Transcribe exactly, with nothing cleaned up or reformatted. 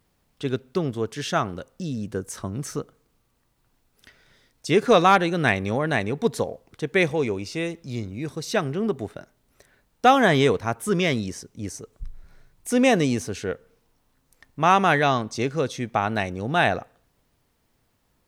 这个动作之上的意义的层次。杰克拉着一个奶牛，而奶牛不走，这背后有一些隐喻和象征的部分，当然也有它字面意思。意思字面的意思是，妈妈让杰克去把奶牛卖了，